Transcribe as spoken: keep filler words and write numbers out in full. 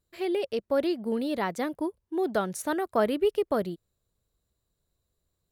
ହେଲେ ଏପରି ଗୁଣୀ ରାଜାଙ୍କୁ ମୁଁ ଦଂଶନ କରିବି କିପରି?